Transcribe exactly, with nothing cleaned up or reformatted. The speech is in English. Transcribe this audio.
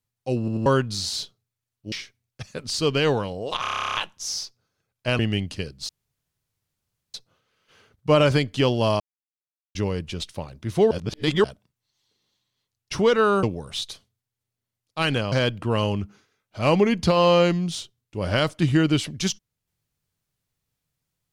awards. And so there were lots of screaming kids. But I think you'll uh, enjoy it just fine. Before that, Twitter, the worst. I know, had grown. How many times do I have to hear this? Just